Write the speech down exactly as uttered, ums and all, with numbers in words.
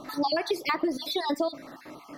the largest acquisition until